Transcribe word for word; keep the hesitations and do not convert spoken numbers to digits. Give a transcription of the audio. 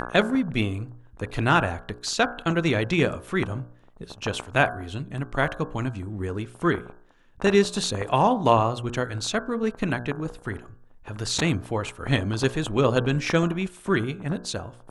Every being that cannot act except under the idea of freedom is just for that reason, in a practical point of view, really free. That is to say, all laws which are inseparably connected with freedom have the same force for him as if his will had been shown to be free in itself